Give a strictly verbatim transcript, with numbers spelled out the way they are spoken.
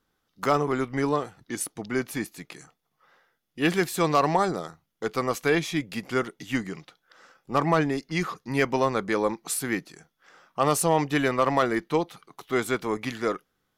Ганова Людмила из публицистики. Если все нормально, это настоящий Гитлер-Югент. Нормальней их не было на белом свете. А на самом деле нормальный тот, кто из этого Гитлер